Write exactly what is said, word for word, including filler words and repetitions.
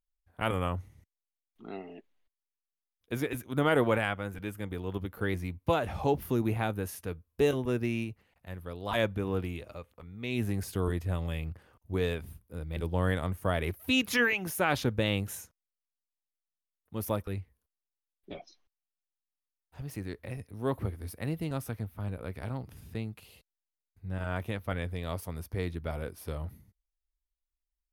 I don't know. All right. It's, it's, no matter what happens, it is going to be a little bit crazy, but hopefully we have the stability and reliability of amazing storytelling with The Mandalorian on Friday, featuring Sasha Banks, most likely. Yes. Let me see. There, real quick, if there's anything else I can find out. Like, I don't think... Nah, I can't find anything else on this page about it, so...